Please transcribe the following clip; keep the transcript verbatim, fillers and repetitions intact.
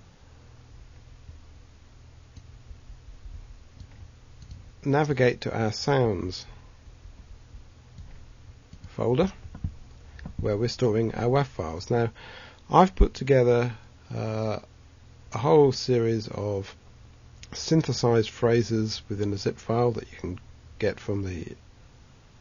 navigate to our sounds folder where we're storing our W A V files. Now I've put together uh, a whole series of synthesized phrases within a zip file that you can get from the